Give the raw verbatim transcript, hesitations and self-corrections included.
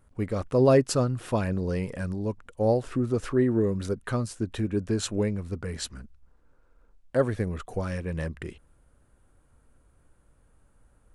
We got the lights on finally and looked all through the three rooms that constituted this wing of the basement. Everything was quiet and empty.